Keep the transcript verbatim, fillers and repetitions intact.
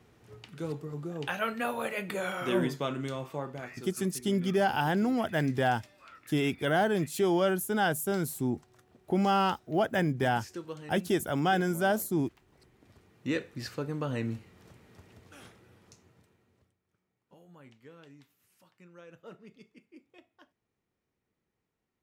Go, bro, go. I don't know where to go. They respawned me all far back. Rikicin cikin gida a hannun waɗanda ke ikirarin cewar suna son su kuma waɗanda ake tsammanin za su. Yep, he's fucking behind me. Oh my god, he's fucking right on me.